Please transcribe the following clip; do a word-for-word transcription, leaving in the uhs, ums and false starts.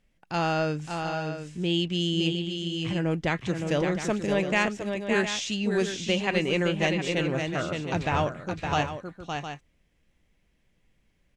of, of maybe, maybe I don't know, Doctor Phil or something Phil like that, something like where that, she where was. She they had was, an intervention, had an intervention with her about her about her pleth.